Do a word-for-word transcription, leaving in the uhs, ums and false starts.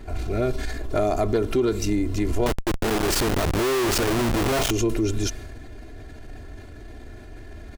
né? A abertura de, de voto sem padrões, aí diversos outros discursos.